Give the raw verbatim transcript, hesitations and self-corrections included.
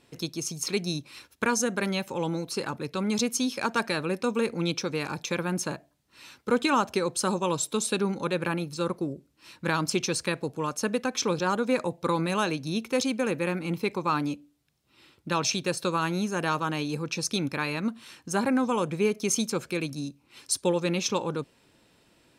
tisíc lidí v Praze, Brně, v Olomouci a v Litoměřicích a také v Litovli, Uničově a Července. Protilátky obsahovalo sto sedm odebraných vzorků. V rámci české populace by tak šlo řádově o promile lidí, kteří byli virem infikováni. Další testování, zadávané Jihočeským krajem, zahrnovalo dvě tisícovky lidí. Z poloviny šlo o do